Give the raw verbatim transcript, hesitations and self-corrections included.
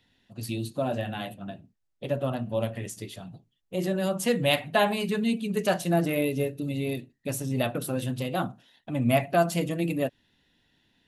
কিছু ইউজ করা যায় না আইফোনে, এটা তো অনেক বড় একটা রেস্ট্রিকশন। এই জন্য হচ্ছে ম্যাকটা আমি এই জন্যই কিনতে চাচ্ছি না, যে যে তুমি যে কাছে যে ল্যাপটপ সাজেশন চাইলাম, আমি ম্যাকটা হচ্ছে এই জন্যই কিনতে